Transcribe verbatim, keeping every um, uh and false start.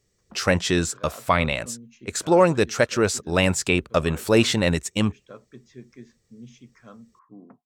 Trenches of Finance, exploring the treacherous landscape of inflation and its impact.